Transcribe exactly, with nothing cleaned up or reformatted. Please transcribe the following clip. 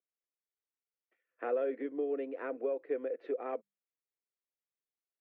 Hello, good morning and welcome to our